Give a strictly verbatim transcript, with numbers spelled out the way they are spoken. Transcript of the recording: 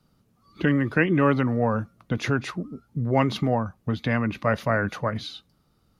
During the Great Northern War, the church once more was damaged by fire twice.